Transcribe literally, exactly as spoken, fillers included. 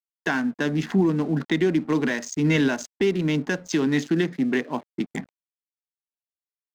settanta vi furono ulteriori progressi nella sperimentazione sulle fibre ottiche.